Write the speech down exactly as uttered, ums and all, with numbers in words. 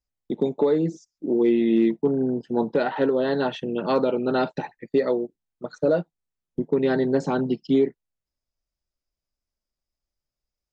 يكون كويس ويكون في منطقة حلوة، يعني عشان أقدر إن أنا أفتح كافيه أو مغسلة، يكون يعني الناس عندي كتير.